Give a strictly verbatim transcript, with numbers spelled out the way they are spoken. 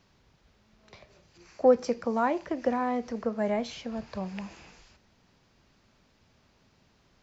котик лайк играет в говорящего тома